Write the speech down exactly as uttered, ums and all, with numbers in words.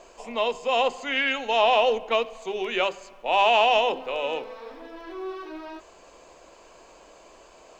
Нас засылал к отцу я Спатов.